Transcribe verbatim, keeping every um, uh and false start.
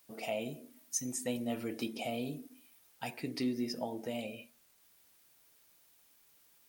okay, since they never decay, I could do this all day.